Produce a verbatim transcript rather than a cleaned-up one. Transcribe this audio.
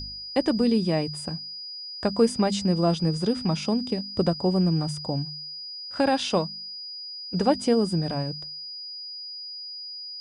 Это были яйца. Какой смачный влажный взрыв мошонки под окованным носком. Хорошо. Два тела замирают.